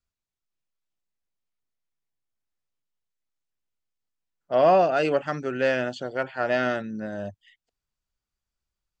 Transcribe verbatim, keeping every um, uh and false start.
اه ايوه الحمد لله انا شغال حاليا.